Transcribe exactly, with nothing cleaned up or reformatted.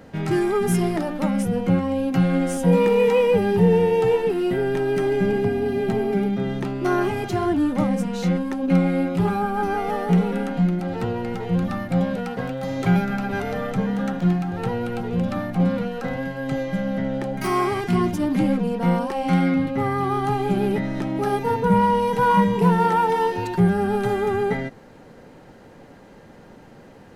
To sail across the briny sea, my Johnny was a shoemaker. Our captain, he'll be by and by, with a brave and gallant crew.